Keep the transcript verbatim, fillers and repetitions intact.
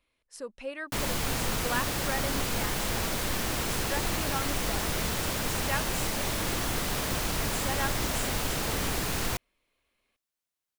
So Peter put a piece of black thread in the cast, stretched it on his back, and took a stout stick and set out to sea.